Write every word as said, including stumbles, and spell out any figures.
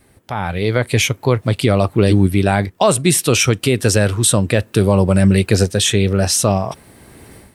pár évek, és akkor majd kialakul egy új világ. Az biztos, hogy kétezer-huszonkettő valóban emlékezetes év lesz a